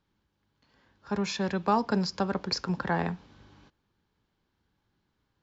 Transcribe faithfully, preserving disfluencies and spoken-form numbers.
хорошая рыбалка на ставропольском крае